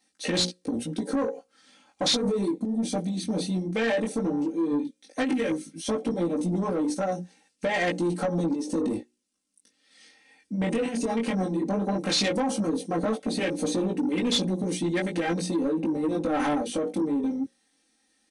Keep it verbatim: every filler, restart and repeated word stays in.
test punktum d k. Og så vil Google så vise mig og sige, hvad er det for nogle, øh, alle de her subdomæner, de nu har registreret, hvad er det, kom med en liste af det. Men den her stjerne kan man i bund og grund placere hvor som helst. Man kan også placere den for selve domæne, så nu kan du sige, jeg vil gerne se alle domæner, der har subdomæner